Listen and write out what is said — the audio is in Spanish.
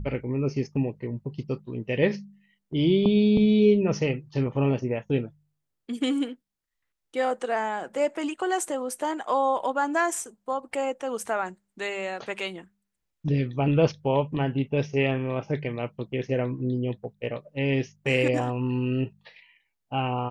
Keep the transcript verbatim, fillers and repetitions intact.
te recomiendo si es como que un poquito tu interés. Y no sé, se me fueron las ideas, tú dime. ¿Qué otra? ¿De películas te gustan o, o bandas pop que te gustaban de pequeño? De bandas pop, maldita sea, me vas a quemar porque yo sí era un niño popero. Este, am,